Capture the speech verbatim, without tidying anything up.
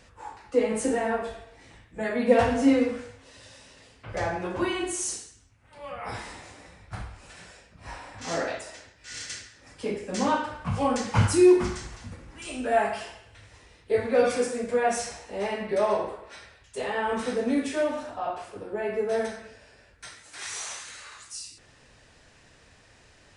Dance it out. Whatever you gotta do. Grabbing the weights. All right. Kick them up. One, two. Lean back. Here we go, twisting press. And go. Down for the neutral. Up for the regular.